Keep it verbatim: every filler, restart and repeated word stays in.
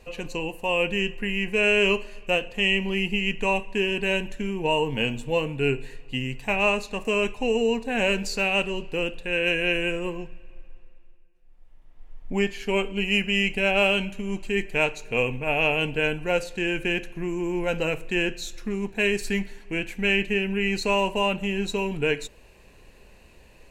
And so far did prevail, that tamely he docked it, and to all men's wonder, he cast off the colt and saddled the tail, which shortly began to kick at's command, and restive it grew, and left its true pacing, which made him resolve on his own legs.